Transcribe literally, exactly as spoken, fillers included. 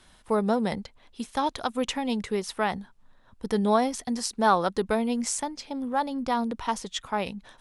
For a moment he thought of returning to his friend, but the noise and the smell of the burning sent him running down the passage crying,